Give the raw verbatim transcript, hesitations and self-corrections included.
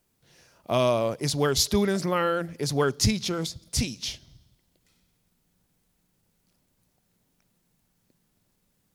Uh, it's where students learn. It's where teachers teach.